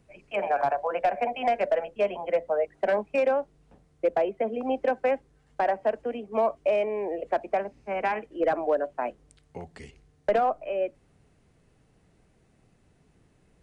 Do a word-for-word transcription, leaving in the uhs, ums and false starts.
existiendo en la República Argentina que permitía el ingreso de extranjeros de países limítrofes para hacer turismo en Capital Federal y Gran Buenos Aires. Ok. Pero... Eh,